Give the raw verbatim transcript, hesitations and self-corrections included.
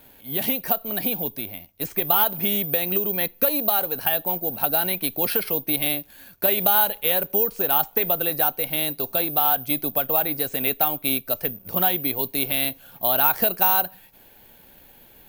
यहीं खत्म नहीं होती हैं। इसके बाद भी बेंगलुरु में कई बार विधायकों को भगाने की कोशिश होती है। कई बार एयरपोर्ट से रास्ते बदले जाते हैं, तो कई बार जीतू पटवारी जैसे नेताओं की कथित धुनाई भी होती है। और आखिरकार